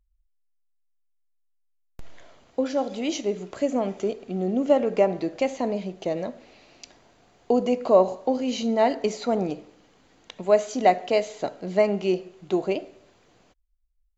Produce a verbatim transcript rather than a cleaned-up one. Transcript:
Aujourd'hui, je vais vous présenter une nouvelle gamme de caisses américaines au décor original et soigné. Voici la caisse Wenge dorée.